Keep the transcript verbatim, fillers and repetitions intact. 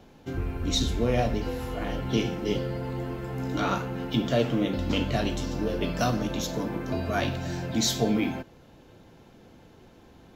This is where the, uh, the, the uh, entitlement mentality is, where the government is going to provide this for me.